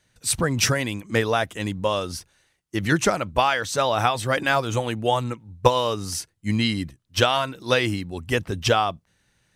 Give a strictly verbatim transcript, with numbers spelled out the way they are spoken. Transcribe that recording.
Spring training may lack any buzz. If you're trying to buy or sell a house right now, there's only one buzz you need. John Leahy will get the job.